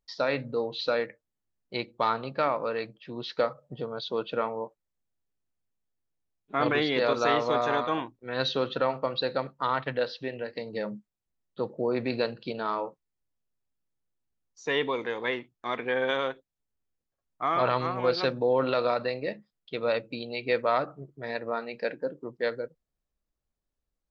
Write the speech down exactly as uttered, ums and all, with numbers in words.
Side, दो side, एक पानी का और एक जूस का, जो मैं सोच रहा हूँ वो। हाँ और भाई, ये उसके तो सही अलावा सोच रहे हो तुम। मैं सोच रहा हूँ कम से कम आठ डस्टबिन रखेंगे हम, तो कोई भी गंदगी ना हो। सही बोल रहे हो भाई। और अ, और हाँ हम हाँ वैसे मतलब। बोर्ड लगा देंगे कि भाई पीने के बाद मेहरबानी कर कर कृपया कर।